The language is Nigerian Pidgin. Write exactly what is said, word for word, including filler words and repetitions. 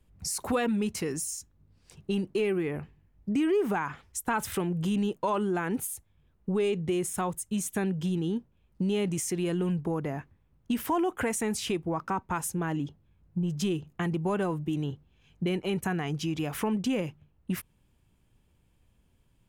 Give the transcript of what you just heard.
square meters in area. The river starts from Guinea All Lands, wey dey southeastern Guinea near the Sierra Leone border. E follow crescent shape waka pass Mali, Niger and the border of Benin, then enter Nigeria. From there,